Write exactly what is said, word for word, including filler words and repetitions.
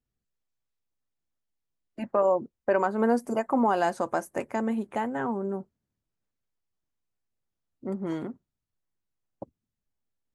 Tipo, pero más o menos tira como a la sopa azteca mexicana o no. Ujú.